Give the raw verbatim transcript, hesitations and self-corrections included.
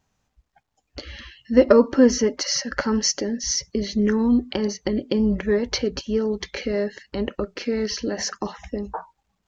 The opposite circumstance is known as an inverted yield curve and occurs less often.